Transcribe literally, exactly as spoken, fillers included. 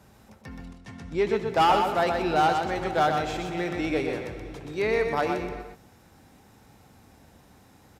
ये जो दाल फ्राई की लास्ट में जो गार्निशिंग के लिए दी गई है, ये भाई